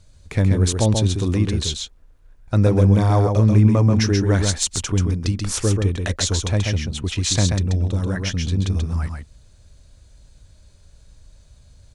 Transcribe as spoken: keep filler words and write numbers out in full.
came the responses of the leaders, and there were now only momentary rests between the deep-throated exhortations which he sent in all directions into the night.